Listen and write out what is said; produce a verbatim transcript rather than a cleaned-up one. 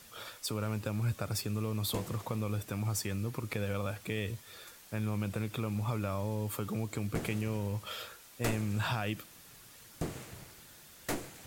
seguramente vamos a estar haciéndolo nosotros cuando lo estemos haciendo, porque de verdad es que en el momento en el que lo hemos hablado fue como que un pequeño eh, hype.